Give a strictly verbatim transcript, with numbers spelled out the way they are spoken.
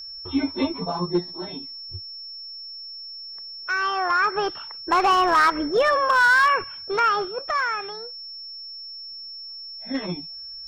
What do you think about this place? I love it, but I love you more. Nice bunny. Hey,